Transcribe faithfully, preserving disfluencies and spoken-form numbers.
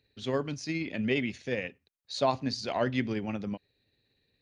absorbency and maybe fit, softness is arguably one of the most